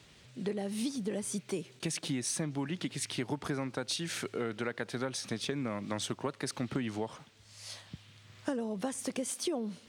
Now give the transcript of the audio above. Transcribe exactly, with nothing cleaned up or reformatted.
de la vie de la cité. Qu'est-ce qui est symbolique et qu'est-ce qui est représentatif de la cathédrale Saint-Étienne dans, dans ce cloître ? Qu'est-ce qu'on peut y voir ? Alors, vaste question.